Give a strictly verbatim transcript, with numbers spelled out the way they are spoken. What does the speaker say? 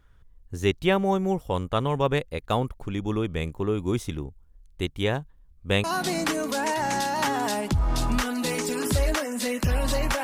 যেতিয়া মই মোৰ সন্তানৰ বাবে একাউণ্ট খুলিবলৈ বেংকলৈ গৈছিলো তেতিয়া বেংক